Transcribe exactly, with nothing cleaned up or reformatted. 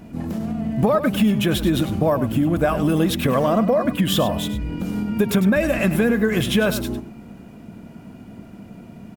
Barbecue just isn't barbecue without Lily's Carolina barbecue sauce. The tomato and vinegar is just